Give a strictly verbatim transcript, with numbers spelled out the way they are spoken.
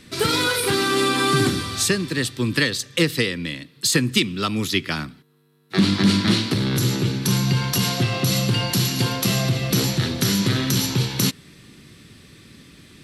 cent tres punt tres F M. Sentim la música.